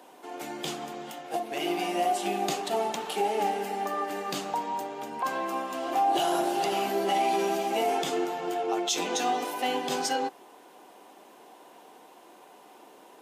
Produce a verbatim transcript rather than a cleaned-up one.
but maybe that you don't care. Lovely lady, I'll change all the things and